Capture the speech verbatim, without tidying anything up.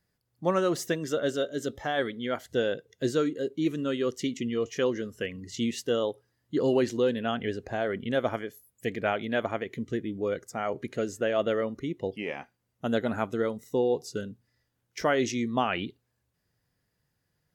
one of those things that as a as a parent you have to, as though even though you're teaching your children things, you still you're always learning, aren't you? As a parent, you never have it figured out. You never have it completely worked out because they are their own people. Yeah, and they're going to have their own thoughts. And try as you might,